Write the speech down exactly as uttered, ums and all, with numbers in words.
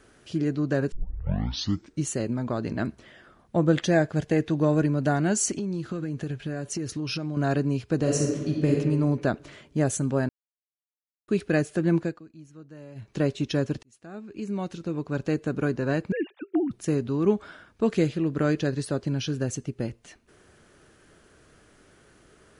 hiljadu devetsto sedma. godina. O Belčea kvartetu govorimo danas i njihove interpretacije slušamo u narednih pedeset pet minuta. Ja sam Bojana koji ih predstavljam kako izvode treći i četvrti stav iz Mozartovog kvarteta broj devetnaest u C-duru po Kehilu broj četiristo šezdeset pet.